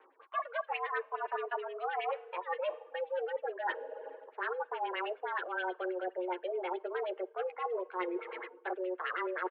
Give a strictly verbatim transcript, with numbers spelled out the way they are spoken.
kan gue pengen aku sama temen-temen gue ya, eh tadi bagi gue juga sama kayak Raisa, walaupun gue pindah-pindah, cuman itu pun kan bukan permintaan